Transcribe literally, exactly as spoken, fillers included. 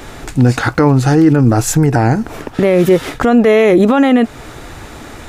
네, 가까운 사이는 맞습니다. 네, 이제 그런데 이번에는